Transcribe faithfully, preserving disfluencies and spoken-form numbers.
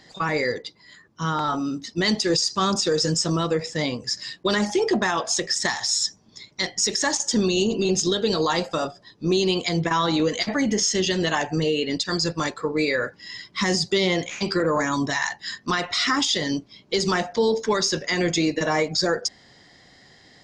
required, um, mentors, sponsors, and some other things. When I think about success, and success to me means living a life of meaning and value, and every decision that I've made in terms of my career has been anchored around that. My passion is my full force of energy that I exert